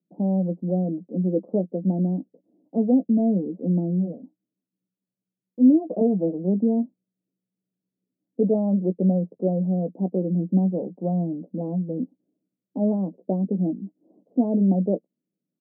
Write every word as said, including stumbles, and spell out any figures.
palm was wedged into the crook of my neck, a wet nose in my ear. "Move over, would ya?" The dog with the most gray hair peppered in his muzzle groaned loudly. I laughed back at him, sliding my book